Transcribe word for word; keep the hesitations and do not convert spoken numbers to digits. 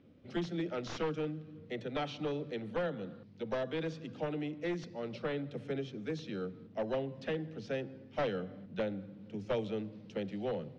Increasingly uncertain international environment, the Barbados economy is on trend to finish this year around ten percent higher than two thousand twenty-one.